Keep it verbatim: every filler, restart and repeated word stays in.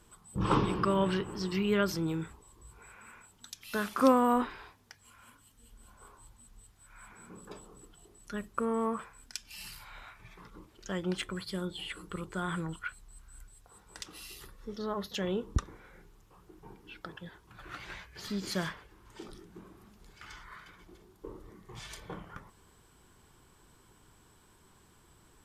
Někoho zvýrazním. Tako. Tako. Ta jednička bych chtěla trošku protáhnout. Je to zaostřený? Špatně. Síce.